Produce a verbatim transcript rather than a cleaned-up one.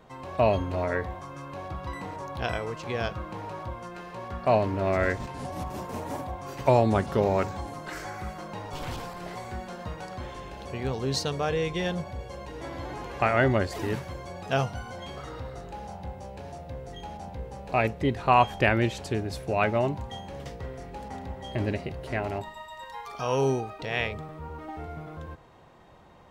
Oh no. Uh-oh, what you got? Oh no. Oh my god. Are you gonna lose somebody again? I almost did. Oh. I did half damage to this Flygon. And then a hit counter. Oh, dang.